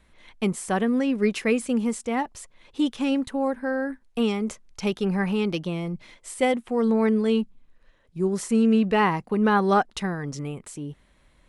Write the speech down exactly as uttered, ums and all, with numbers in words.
And suddenly retracing his steps, he came toward her and, taking her hand again, said forlornly, "You'll see me back when my luck turns, Nancy."